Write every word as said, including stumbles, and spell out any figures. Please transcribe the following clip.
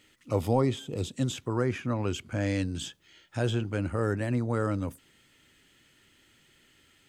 A voice as inspirational as Payne's hasn't been heard anywhere in the